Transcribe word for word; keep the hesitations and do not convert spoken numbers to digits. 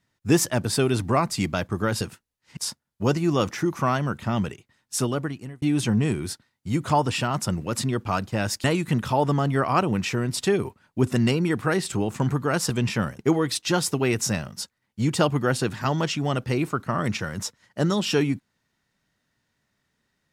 This episode is brought to you by Progressive. Whether you love true crime or comedy, celebrity interviews or news, you call the shots on what's in your podcast. Now you can call them on your auto insurance too with the Name Your Price tool from Progressive Insurance. It works just the way it sounds. You tell Progressive how much you want to pay for car insurance, and they'll show you.